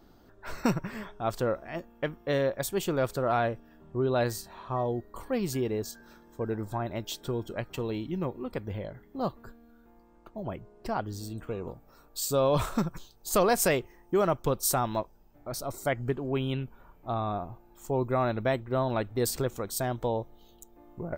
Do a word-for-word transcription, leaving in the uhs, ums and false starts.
after uh, especially after I realized how crazy it is for the Divine Edge tool to actually, you know, look at the hair. Look, oh my god, this is incredible. So so let's say you want to put some uh, effect between uh, foreground and the background, like this clip for example, where